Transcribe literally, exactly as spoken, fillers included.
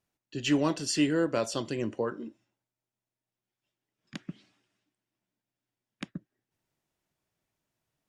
Did you want to see her about something important?